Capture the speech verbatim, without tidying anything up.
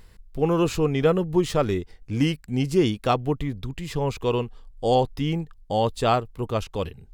পনেরোশো নিরানব্বই সালে লিক নিজেই কাব্যটির দুটি সংস্করণ অ তিন, অ চার প্রকাশ করেন